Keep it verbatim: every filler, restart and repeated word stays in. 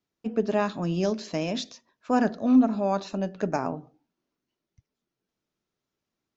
Ik bedrach oan jild fêst foar it ûnderhâld fan it gebou.